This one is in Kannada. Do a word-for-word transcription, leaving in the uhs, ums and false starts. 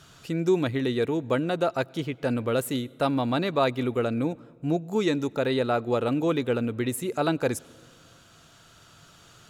ಹಿಂದೂ ಮಹಿಳೆಯರು ಬಣ್ಣದ ಅಕ್ಕಿ ಹಿಟ್ಟನ್ನು ಬಳಸಿ ತಮ್ಮ ಮನೆ ಬಾಗಿಲುಗಳನ್ನು ಮುಗ್ಗು ಎಂದು ಕರೆಯಲಾಗುವ ರಂಗೋಲಿಗಳನ್ನು ಬಿಡಿಸಿ ಅಲಂಕರಿಸುತ್ತಾರೆ.